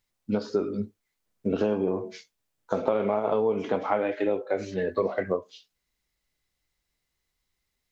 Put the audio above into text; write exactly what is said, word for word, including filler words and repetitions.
نفس ال- الغاوي اه. كان طالع معاه أول كام حلقة كده وكان دوره حلو أوي.